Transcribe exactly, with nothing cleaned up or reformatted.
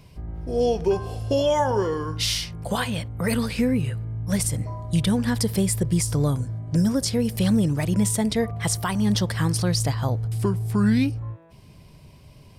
Oh, the horror! Shh, quiet, or it'll hear you. Listen, you don't have to face the beast alone. The Military Family and Readiness Center has financial counselors to help. For free?